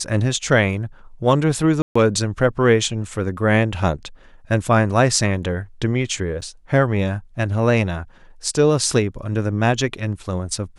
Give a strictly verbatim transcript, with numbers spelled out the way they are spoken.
and his train wander through the woods in preparation for the grand hunt, and find Lysander, Demetrius, Hermia, and Helena still asleep under the magic influence of